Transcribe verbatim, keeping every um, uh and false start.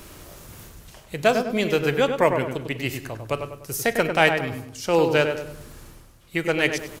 It doesn't mean that the word problem could be difficult, but the second item shows that you can actually